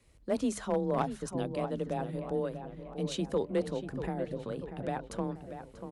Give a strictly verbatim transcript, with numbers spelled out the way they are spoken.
Letty's whole life was now gathered about her boy, and she thought little, comparatively, about Tom.